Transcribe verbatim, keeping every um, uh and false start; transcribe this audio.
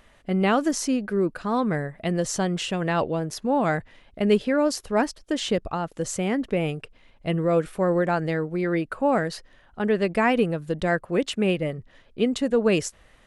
And now the sea grew calmer, and the sun shone out once more, and the heroes thrust the ship off the sandbank, and rowed forward on their weary course, under the guiding of the dark witch maiden, into the waste.